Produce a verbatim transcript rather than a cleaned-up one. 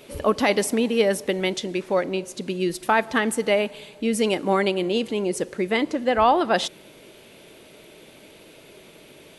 Otitis media has been mentioned before. It needs to be used five times a day. Using it morning and evening is a preventive that all of us